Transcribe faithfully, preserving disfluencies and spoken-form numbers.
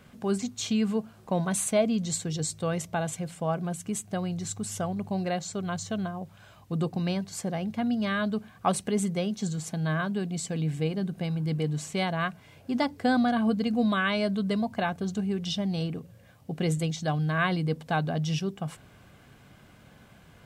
positivo, com uma série de sugestões para as reformas que estão em discussão no Congresso Nacional. O documento será encaminhado aos presidentes do Senado, Eunice Oliveira, do P M D B do Ceará, e da Câmara, Rodrigo Maia, do Democratas do Rio de Janeiro. O presidente da Unali, deputado adjunto à